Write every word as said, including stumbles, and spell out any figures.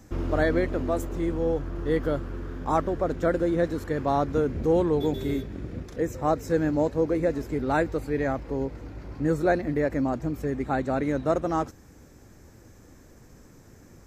Private bus थी वो एक ऑटो पर चढ़ गई है, जिसके बाद दो लोगों की इस हादसे में मौत हो गई है, जिसकी लाइव तस्वीरें आपको न्यूज़ीलैंड इंडिया के माध्यम से दिखाई जा रही हैं। दर्दनाक